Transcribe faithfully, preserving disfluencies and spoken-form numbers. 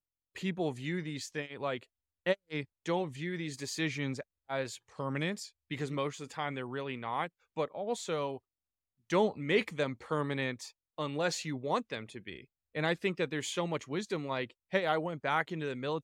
people view these things like, A, don't view these decisions as permanent, because most of the time they're really not, but also don't make them permanent unless you want them to be. And I think that there's so much wisdom like, hey, I went back into the military